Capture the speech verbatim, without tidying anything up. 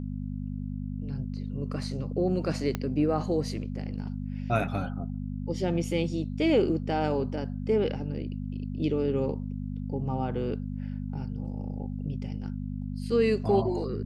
なんていうの、昔の大昔で言うと琵琶法師みたいな、はいはいはい、お三味線弾いて歌を歌ってあの い, いろいろこう回るあのみたいな、そういうこう